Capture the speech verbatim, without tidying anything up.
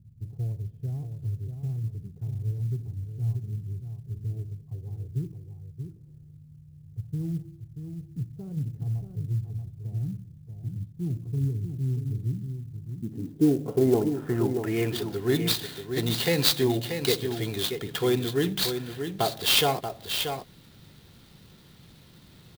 to call the shot, or the time to become grounded and start moving resolve a while bit. The field, the field is starting to come up the ridge of the spine. You can still clearly feel the ribs. You can still clearly feel the ends of the ribs, and you can still get your fingers between the ribs, but the sharp, the sharp.